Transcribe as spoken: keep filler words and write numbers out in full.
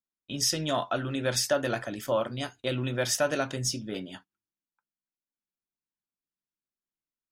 Insegnò all'Università della California e all'Università della Pennsylvania.